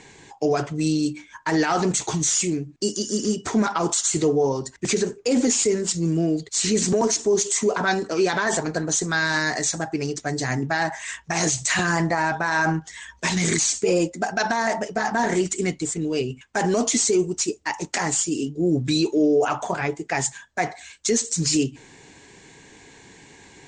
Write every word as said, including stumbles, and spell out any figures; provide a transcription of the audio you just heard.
or what we allow them to consume, iphuma out to the world. Because of ever since we moved, she's more exposed to abantu abantwana basema sabapina ngithi banjani ba bayazithanda ba bana respect ba ba rate in a different way, but not to say ukuthi ekasi ekubi or akho right ekasi, but just nje